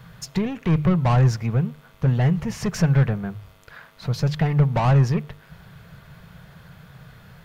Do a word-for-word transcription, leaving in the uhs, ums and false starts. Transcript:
Steel taper bar is given. The length is six hundred millimeters. So such kind of bar is it.